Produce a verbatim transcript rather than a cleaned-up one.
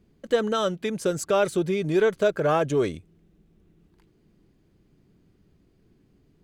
તેમના અંતિમ સંસ્કાર સુધી નિરર્થક રાહ જોઈ.